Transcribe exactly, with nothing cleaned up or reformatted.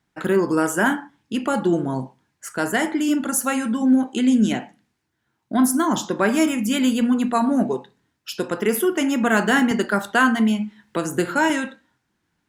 закрыл глаза и подумал, сказать ли им про свою думу или нет. Он знал, что бояре в деле ему не помогут, что потрясут они бородами да кафтанами, повздыхают,